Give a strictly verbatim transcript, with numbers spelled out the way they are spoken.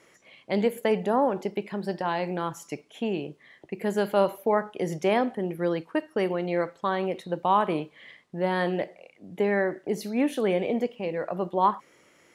And if they don't, it becomes a diagnostic key. Because if a fork is dampened really quickly when you're applying it to the body, then there is usually an indicator of a block.